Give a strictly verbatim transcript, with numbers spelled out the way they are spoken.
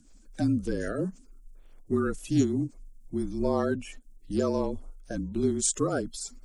and there were a few with large yellow and blue stripes.